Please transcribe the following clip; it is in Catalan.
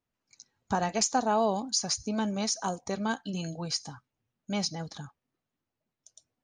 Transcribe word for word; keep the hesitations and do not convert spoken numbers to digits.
Per aquesta raó s'estimen més el terme lingüista, més neutre.